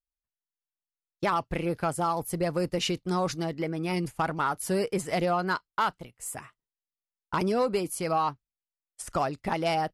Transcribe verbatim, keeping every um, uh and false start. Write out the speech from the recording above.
«Я приказал тебе вытащить нужную для меня информацию из Эриона Атрикса, а не убить его. Сколько лет